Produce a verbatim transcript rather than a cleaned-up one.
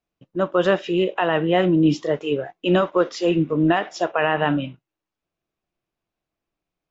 no posa fi a la via administrativa i no pot ser impugnat separadament.